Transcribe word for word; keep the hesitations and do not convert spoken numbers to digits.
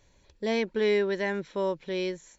Lay blue with M four, please.